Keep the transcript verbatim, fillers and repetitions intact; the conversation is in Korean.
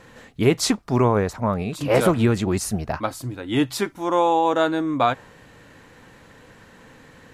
예측 불허의 상황이 계속 이어지고 있습니다. 맞습니다. 예측 불허라는 말